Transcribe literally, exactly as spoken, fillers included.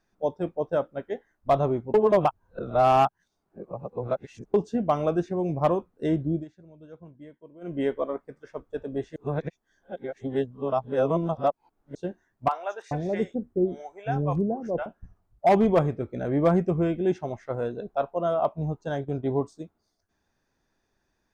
পথে পথে আপনাকে বাধা বিপত্তি বলছি। বাংলাদেশ এবং ভারত এই দুই দেশের মধ্যে যখন বিয়ে করবেন, বিয়ে করার ক্ষেত্রে সবচেয়ে বেশি বাংলাদেশের মহিলা বা অবিবাহিত কিনা, বিবাহিত হয়ে গেলেই সমস্যা হয়ে যায়। তারপর আপনি হচ্ছেন একজন ডিভোর্সি।